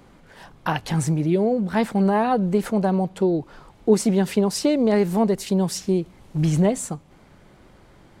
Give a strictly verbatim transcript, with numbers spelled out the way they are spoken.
à quinze millions. Bref, on a des fondamentaux aussi bien financiers, mais avant d'être financiers, business,